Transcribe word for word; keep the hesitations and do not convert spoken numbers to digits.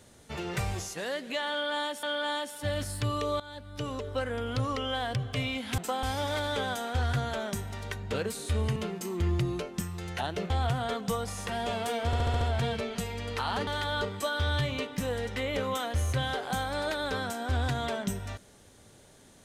Segala sesuatu perlu latihan bersungguh tanpa bosan. Apa kedewasaan